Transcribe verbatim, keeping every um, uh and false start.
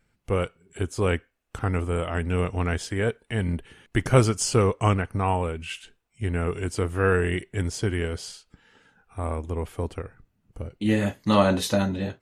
but it's like kind of the I knew it when I see it. And because it's so unacknowledged, you know, it's a very insidious uh, little filter. But yeah, no, I understand. Yeah,